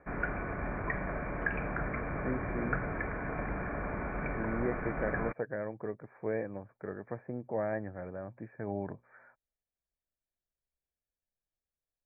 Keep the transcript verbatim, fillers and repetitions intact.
Sí, sí. Sí, ese carro lo sacaron, creo que fue, no, creo que fue cinco años, ¿verdad? No estoy seguro.